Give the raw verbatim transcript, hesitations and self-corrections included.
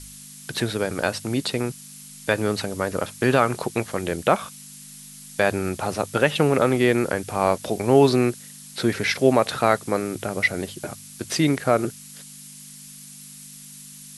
beziehungsweise beim ersten Meeting, werden wir uns dann gemeinsam Bilder angucken von dem Dach, werden ein paar Berechnungen angehen, ein paar Prognosen, zu wie viel Stromertrag man da wahrscheinlich ja, beziehen kann.